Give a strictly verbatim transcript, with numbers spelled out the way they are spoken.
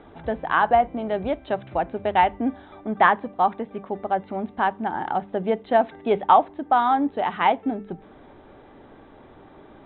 das Arbeiten in der Wirtschaft vorzubereiten, und dazu braucht es die Kooperationspartner aus der Wirtschaft, die es aufzubauen, zu erhalten und zu